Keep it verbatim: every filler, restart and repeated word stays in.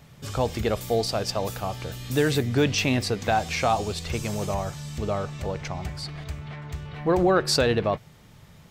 Difficult to get a full-size helicopter. There's a good chance that that shot was taken with our, with our electronics. We're, we're excited about